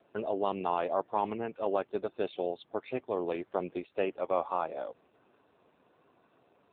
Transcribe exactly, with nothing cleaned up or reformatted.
and alumni are prominent elected officials, particularly from the state of Ohio.